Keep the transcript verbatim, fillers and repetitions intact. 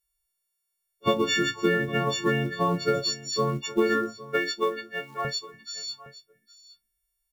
Publishers creating offering contests on Twitter, Facebook, and MySpace.